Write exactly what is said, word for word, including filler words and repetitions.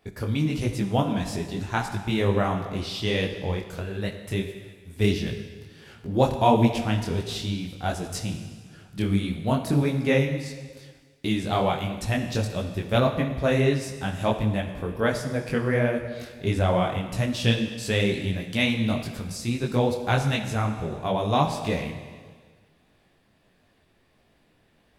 communicating one message, it has to be around a shared or a collective vision. What are we trying to achieve as a team? Do we want to win games? Is our intent just on developing players and helping them progress in their career? Is our intention, say, in a game not to concede the goals? As an example, our last game,